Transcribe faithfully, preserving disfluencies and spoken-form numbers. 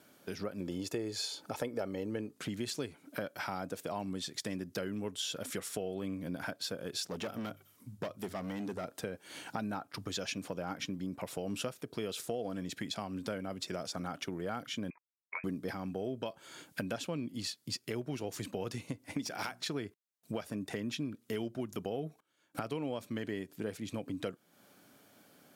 that's written these days. I think the amendment previously it had, if the arm was extended downwards, if you're falling and it hits it, it's legitimate. But they've amended that to a natural position for the action being performed. So if the player's fallen and he's put his arms down, I would say that's a natural reaction and wouldn't be handball. But in this one, his, his elbow's off his body and he's actually, with intention, elbowed the ball. I don't know if maybe the referee's not been